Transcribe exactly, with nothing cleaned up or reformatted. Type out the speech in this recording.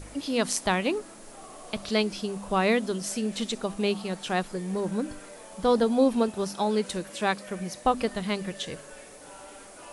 Thinking of starting? At length he inquired, on seeing Chichikov making a trifling movement, though the movement was only to extract from his pocket a handkerchief.